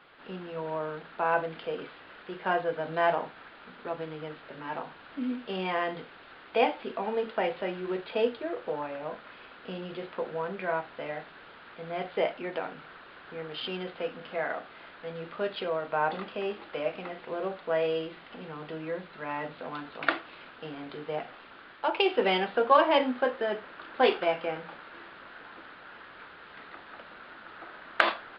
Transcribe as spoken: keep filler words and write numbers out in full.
in your bobbin case because of the metal, rubbing against the metal. Mm-hmm. And that's the only place. So you would take your oil and you just put one drop there, and that's it. You're done. Your machine is taken care of. Then you put your bobbin case back in its little place, you know, do your thread, so on and so on, and do that. Okay, Savannah, so go ahead and put the plate back in.